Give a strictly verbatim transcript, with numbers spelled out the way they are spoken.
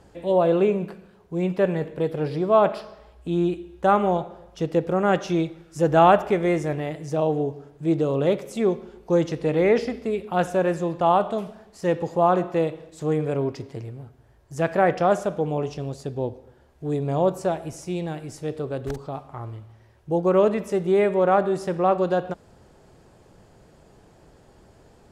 ovaj link u internet pretraživač i tamo ćete pronaći zadatke vezane za ovu video lekciju koje ćete rešiti, a sa rezultatom se pohvalite svojim veroučiteljima. Za kraj časa pomolit ćemo se Bogu. U ime Oca i Sina i Svetoga Duha. Amen. Bogorodice, Djevo, raduj se blagodatna.